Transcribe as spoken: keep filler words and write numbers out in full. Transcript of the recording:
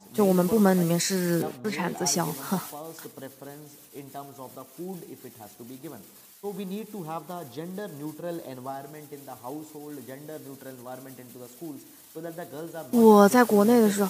就我们部门里面是自产自销。So we need to have the gender neutral environment in the household, gender neutral environment into the schools, so that the girls are. 我在国内的时候